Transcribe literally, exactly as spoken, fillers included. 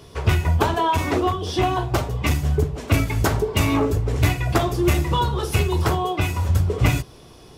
À la revanche, quand tous les pauvres s'y mettront.